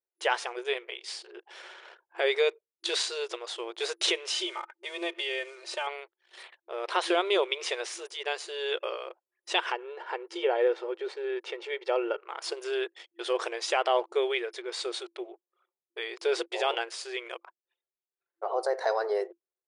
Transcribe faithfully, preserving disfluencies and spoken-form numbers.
家乡的这些美食。还有一个就是怎么说，就是天气嘛，因为那边像呃，它虽然没有明显的四季，但是呃，像寒寒季来的时候，就是天气会比较冷嘛，甚至有时候可能下到个位的这个摄氏度，对，这是比较难适应的吧。然后在台湾也